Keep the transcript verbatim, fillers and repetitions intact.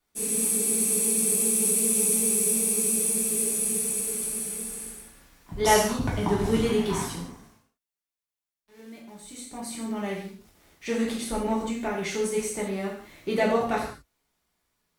La vie est de brûler des questions. Je le mets en suspension dans la vie. Je veux qu'il soit mordu par les choses extérieures et d'abord par